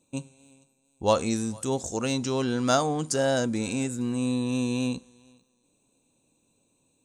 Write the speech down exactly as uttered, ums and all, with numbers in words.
وإذ تخرج الموتى بإذني